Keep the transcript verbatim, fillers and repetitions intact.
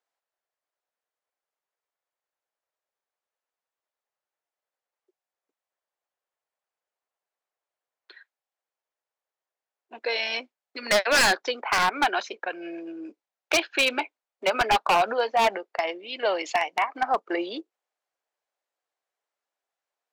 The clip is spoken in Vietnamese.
OK. Nhưng nếu mà trinh thám mà nó chỉ cần kết phim ấy, nếu mà nó có đưa ra được cái lời giải đáp nó hợp lý